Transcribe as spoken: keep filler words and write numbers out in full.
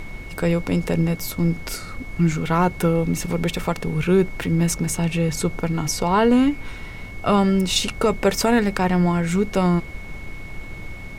Că eu pe internet sunt înjurată, mi se vorbește foarte urât, primesc mesaje super nasoale um, și că persoanele care mă ajută